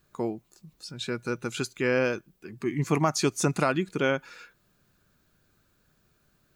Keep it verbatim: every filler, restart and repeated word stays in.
w sensie te, te wszystkie jakby informacje od centrali, które